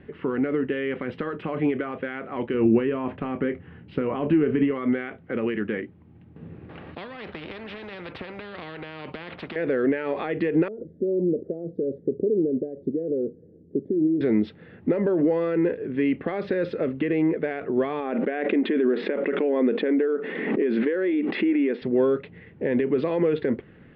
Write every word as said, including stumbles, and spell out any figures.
for another day. If I start talking about that, I'll go way off topic, so I'll do a video on that at a later date. All right, the engine and the tender are now back together. Now, I did not film the process for putting them back together for two reasons. Number one, the process of getting that rod back into the receptacle on the tender is very tedious work, and it was almost impossible